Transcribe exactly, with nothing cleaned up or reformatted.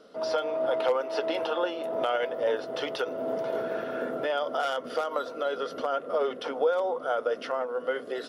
Coincidentally known as Tootin. Now, um, farmers know this plant oh too well. Uh, they try and remove their